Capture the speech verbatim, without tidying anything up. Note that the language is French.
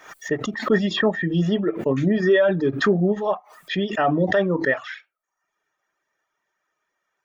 Cette exposition fut visible au Muséal de Tourouvre puis à Montagne-au-Perche.